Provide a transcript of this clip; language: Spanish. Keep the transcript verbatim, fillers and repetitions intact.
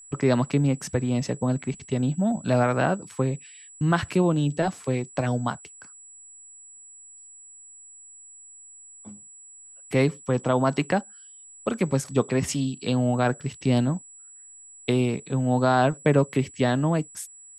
porque digamos que mi experiencia con el cristianismo, la verdad, fue más que bonita, fue traumática. ¿Ok? Fue traumática porque pues yo crecí en un hogar cristiano, eh, en un hogar, pero cristiano